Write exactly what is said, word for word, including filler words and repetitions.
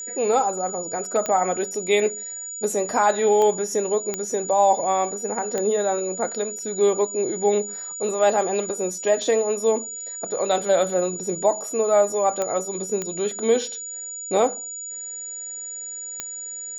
Ne? Also einfach so ganz Körper einmal durchzugehen. Bisschen Cardio, bisschen Rücken, bisschen Bauch, äh, bisschen Hanteln hier, dann ein paar Klimmzüge, Rückenübungen und so weiter. Am Ende ein bisschen Stretching und so. Habt ihr, und dann vielleicht, vielleicht ein bisschen Boxen oder so. Habt dann alles so ein bisschen so durchgemischt. Ne?